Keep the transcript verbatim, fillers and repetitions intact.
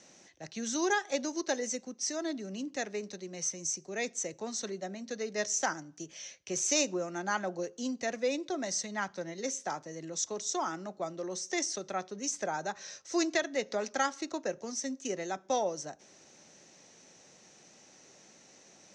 La chiusura è dovuta all'esecuzione di un intervento di messa in sicurezza e consolidamento dei versanti, che segue un analogo intervento messo in atto nell'estate dello scorso anno, quando lo stesso tratto di strada fu interdetto al traffico per consentire la posa